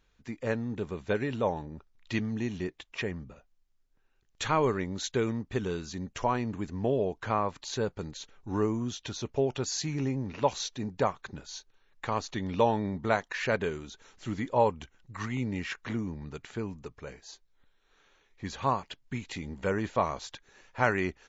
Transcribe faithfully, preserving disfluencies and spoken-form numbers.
the end of a very long, dimly lit chamber. Towering stone pillars entwined with more carved serpents rose to support a ceiling lost in darkness, casting long black shadows through the odd greenish gloom that filled the place. His heart beating very fast, Harry